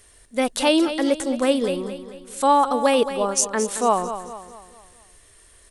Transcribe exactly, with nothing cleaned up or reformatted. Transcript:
There came a little wailing, far away it was and far.